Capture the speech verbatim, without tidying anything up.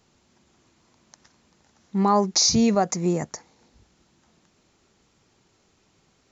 молчи в ответ